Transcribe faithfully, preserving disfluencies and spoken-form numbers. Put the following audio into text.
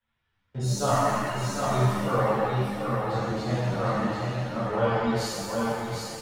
The sum, the sum, a furrow, a furrow is a lieutenant colonel, lieutenant colonel, royal east, royal east.